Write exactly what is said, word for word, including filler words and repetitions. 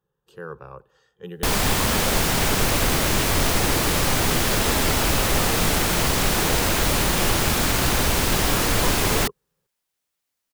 care about, and you're going to